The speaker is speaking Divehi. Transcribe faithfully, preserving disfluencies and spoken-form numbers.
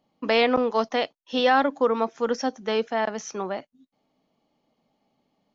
ބޭނުން ގޮތެއް ޚިޔާރުކުރުމަށް ފުރުޞަތު ދެވިފައިވެސް ނުވެ